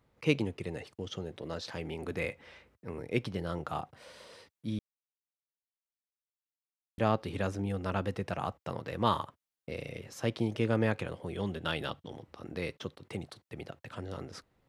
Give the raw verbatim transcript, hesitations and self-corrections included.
ケーキの切れない非行少年と同じタイミングで、うん、駅でなんか、いらーと平積みを並べてたらあったので、まあ、えー最近池上彰の本読んでないなと思ったんで、ちょっと手に取ってみたって感じなんです。